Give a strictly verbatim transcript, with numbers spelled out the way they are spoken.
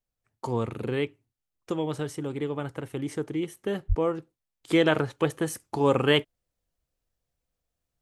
Correcto. Vamos a ver si los griegos van a estar felices o tristes porque la respuesta es correcta.